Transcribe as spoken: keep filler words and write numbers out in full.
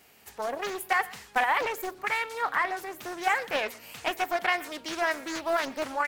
porristas para darle su premio a los estudiantes. Este fue transmitido en vivo en Good Morning